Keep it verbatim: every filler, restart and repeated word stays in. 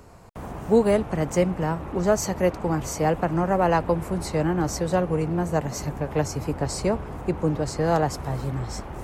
Google, per exemple, usa el secret comercial per no revelar com funcionen els seus algoritmes de recerca, classificació i puntuació de les pàgines.